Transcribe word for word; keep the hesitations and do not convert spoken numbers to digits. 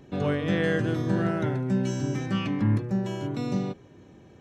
Where to run?